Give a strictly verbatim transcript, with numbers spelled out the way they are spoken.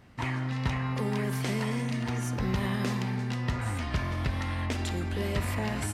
with his mouth to play fast.